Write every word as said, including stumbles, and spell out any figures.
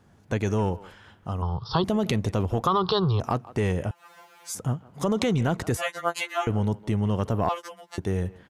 だけどあの埼玉県って多分他の県にあってあ他の県になくて埼玉県にあるものっていうものが多分あると思ってて、